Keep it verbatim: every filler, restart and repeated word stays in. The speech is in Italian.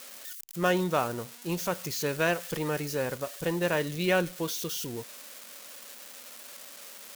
Ma invano, infatti Sévère, prima riserva, prenderà il via al posto suo.